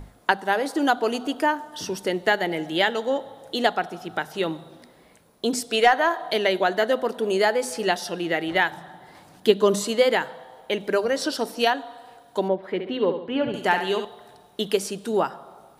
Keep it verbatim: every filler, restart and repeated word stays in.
a través de una política sustentada en el diálogo y la participación, inspirada en la igualdad de oportunidades y la solidaridad, que considera el progreso social como objetivo prioritario y que sitúa